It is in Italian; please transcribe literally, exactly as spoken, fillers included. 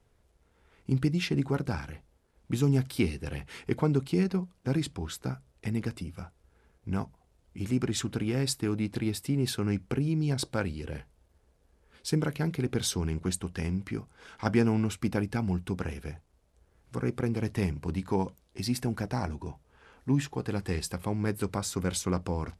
Impedisce di guardare. Bisogna chiedere, e quando chiedo la risposta è negativa. No, i libri su Trieste o di triestini sono i primi a sparire. Sembra che anche le persone in questo tempio abbiano un'ospitalità molto breve. Vorrei prendere tempo, dico, esiste un catalogo. Lui scuote la testa, fa un mezzo passo verso la porta.